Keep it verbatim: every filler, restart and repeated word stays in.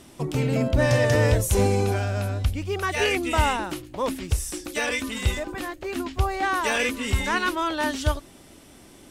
Kilimpesinga Gigi Madimba mon fils Yariki Epena Diluboya Yariki Kana mon la